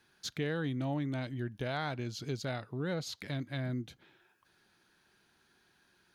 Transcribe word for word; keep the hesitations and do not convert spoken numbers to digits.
scary knowing that your dad is, is at risk and, and